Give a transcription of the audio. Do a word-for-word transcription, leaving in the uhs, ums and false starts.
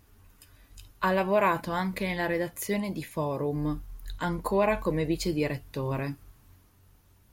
Ha lavorato anche nella redazione di "Forum", ancora come vicedirettore.